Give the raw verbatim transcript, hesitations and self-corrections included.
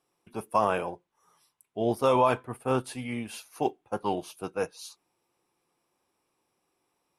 the file, although I prefer to use foot pedals for this.